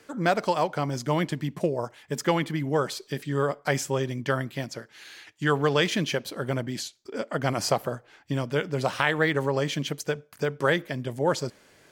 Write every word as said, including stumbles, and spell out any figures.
medical outcome is going to be poor. It's going to be worse if you're isolating during cancer. Your relationships are going to be are going to suffer. You know, there, there's a high rate of relationships that that break and divorces.